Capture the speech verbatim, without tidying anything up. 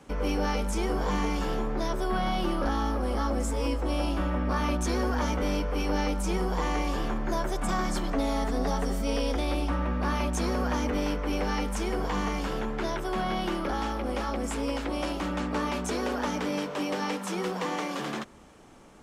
Baby, why do I love the way you always, always leave me? Why do I, baby, why do I love the touch but never love the feeling? Why do I, baby, why do I love the way you always, always leave me? Why do I, baby, why do I?